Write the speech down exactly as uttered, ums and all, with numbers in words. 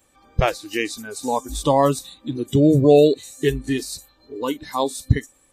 Pastor Jason S. Lockett stars in the dual role in this Lighthouse picture.